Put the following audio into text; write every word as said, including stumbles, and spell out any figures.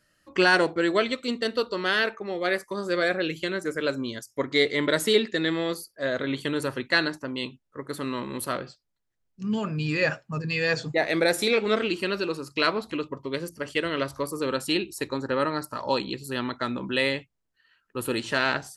Claro, pero igual yo que intento tomar como varias cosas de varias religiones y hacer las mías, porque en Brasil tenemos eh, religiones africanas también, creo que eso no, no sabes. No, ni idea, no tenía idea de eso. Ya, en Brasil algunas religiones de los esclavos que los portugueses trajeron a las costas de Brasil se conservaron hasta hoy, y eso se llama candomblé, los orixás,